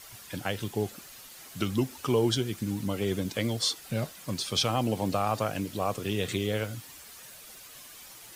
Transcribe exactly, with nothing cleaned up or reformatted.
En eigenlijk ook de loop closen, ik noem het maar even in het Engels. Ja. Want het verzamelen van data en het laten reageren.